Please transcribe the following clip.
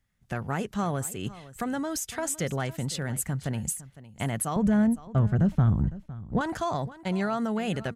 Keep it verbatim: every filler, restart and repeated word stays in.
The right policy from the most trusted life insurance companies. And it's all done over the phone. One call, and you're on the way to the